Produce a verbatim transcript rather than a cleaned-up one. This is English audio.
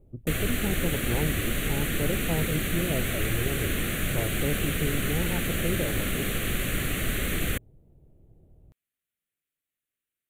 The city council of Long Beach passed what it called a hero pay mandate, while Sophie teams now have to pay their workers